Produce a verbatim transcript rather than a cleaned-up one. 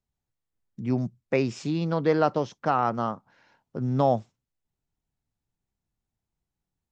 Di un paesino della Toscana? No.